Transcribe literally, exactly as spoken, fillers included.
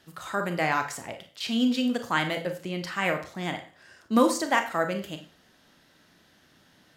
of carbon dioxide, changing the climate of the entire planet. Most of that carbon came